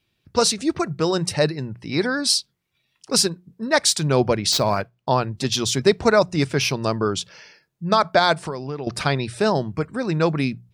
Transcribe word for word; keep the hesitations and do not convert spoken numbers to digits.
Plus, if you put Bill and Ted in theaters, listen, next to nobody saw it on digital stream. They put out the official numbers. Not bad for a little tiny film, but really nobody